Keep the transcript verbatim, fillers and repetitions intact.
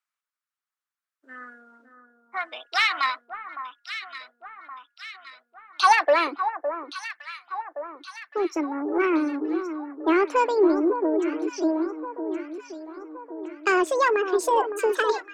辣吗？辣吗？它辣不辣？它辣不辣？它辣不辣？不怎么辣。然后特定名不常吃。呃，是药吗？还是蔬菜？